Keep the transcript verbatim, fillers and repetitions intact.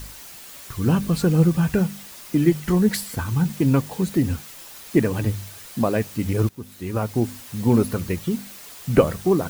ठुला पसलहरूबाट इलेक्ट्रोनिक्स सामान किन्न खोज्दिनँ, किनभने मलाई तिनीहरूको सेवाको गुणस्तरदेखि डर पो लाग्छ।